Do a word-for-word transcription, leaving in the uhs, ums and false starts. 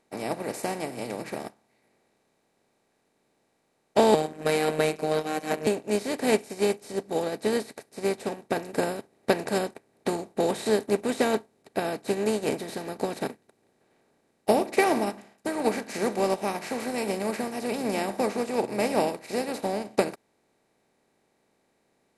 年或者三年研究生。哦，没有美国的话，他你你是可以直接直博的，就是直接从本科本科读博士，你不需要呃经历研究生的过程。哦，这样吗？那如果是直博的话，是不是那个研究生他就一年，或者说就没有，直接就从本科